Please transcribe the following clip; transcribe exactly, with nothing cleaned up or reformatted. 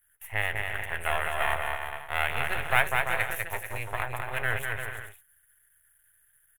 ten, ten dollars off. Uh, using price tag, hopefully finding winners.